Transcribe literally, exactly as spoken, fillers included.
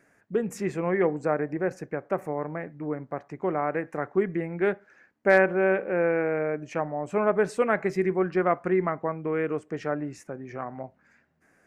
bensì sono io a usare diverse piattaforme, due in particolare, tra cui Bing, per, eh, diciamo, sono la persona che si rivolgeva prima quando ero specialista, diciamo.